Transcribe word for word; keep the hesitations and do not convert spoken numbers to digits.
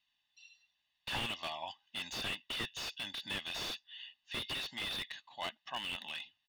Carnival in Saint Kitts and Nevis features music quite prominently.